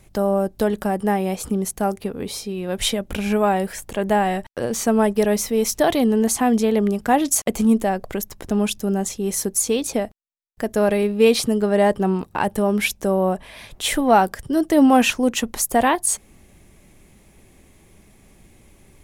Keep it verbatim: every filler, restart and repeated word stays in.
то только одна я с ними сталкиваюсь и вообще проживаю их, страдаю. Сама герой своей истории, но на самом деле, мне кажется, это не так, просто потому что у нас есть соцсети, которые вечно говорят нам о том, что «Чувак, ну ты можешь лучше постараться».